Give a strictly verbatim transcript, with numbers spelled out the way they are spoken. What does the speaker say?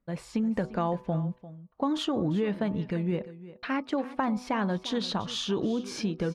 了新的高峰。光是五月份一个月，它就犯下了至少十五起的